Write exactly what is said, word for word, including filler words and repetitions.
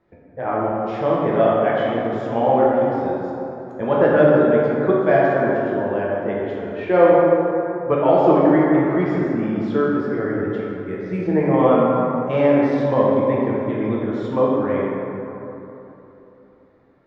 Yeah, I would chunk it up actually into smaller pieces. And what that does is it makes me cook faster, which is all advantageous for the show, but also it cre- increases the surface area that you can get seasoning on and smoke. You think of, you know, you look at a smoke ring.